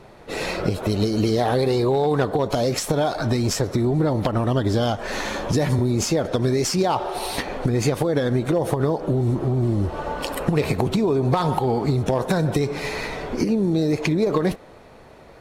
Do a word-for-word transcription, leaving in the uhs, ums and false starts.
Este, le, le agregó una cuota extra de incertidumbre a un panorama que ya, ya es muy incierto. Me decía, me decía fuera del micrófono un, un, un ejecutivo de un banco importante, él me describía con esto